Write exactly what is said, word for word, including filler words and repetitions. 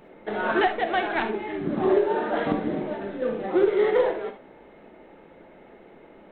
Look at my dress.